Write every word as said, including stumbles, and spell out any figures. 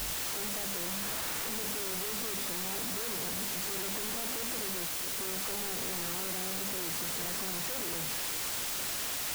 contraté lo que ellos decían como, bueno, yo lo contraté, pero yo tuve como una hora de entrevistas para conocerlos.